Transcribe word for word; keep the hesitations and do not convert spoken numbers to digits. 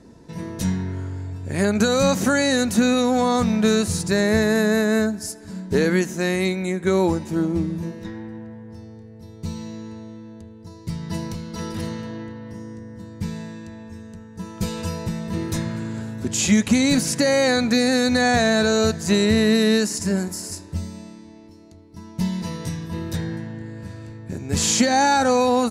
and a friend who understands everything you're going through. But you keep standing at a distance, and the shadows